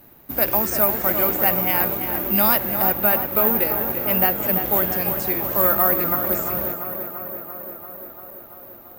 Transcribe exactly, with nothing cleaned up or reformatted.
but also for those that have not uh, but voted, and that's important to, for our democracy.